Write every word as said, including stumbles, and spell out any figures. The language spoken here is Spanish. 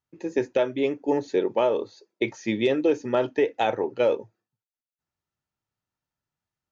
Los dientes están bien conservados, exhibiendo esmalte arrugado.